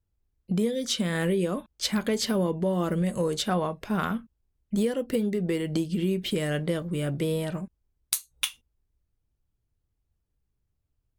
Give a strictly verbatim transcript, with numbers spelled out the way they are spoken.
Dyegi ceng aryo cake cawa aboro me o cawa apar lyero piny bedo digri pyera adek wiya abiro.